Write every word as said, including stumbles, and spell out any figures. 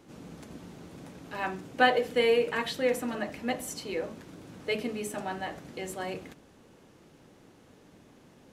Um, but if they actually are someone that commits to you, they can be someone that is like,